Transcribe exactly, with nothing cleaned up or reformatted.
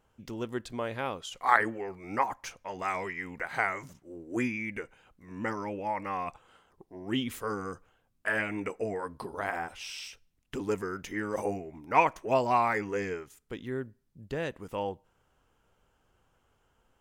delivered to my house. I will not allow you to have weed, marijuana, reefer, and or grass delivered to your home. Not while I live. But you're dead with all